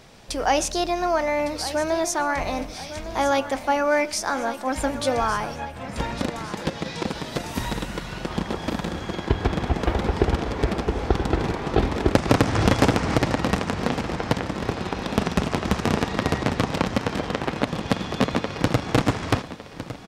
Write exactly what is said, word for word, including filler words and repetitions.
To ice skate in the winter, swim in the summer, and I like the fireworks on the fourth of July.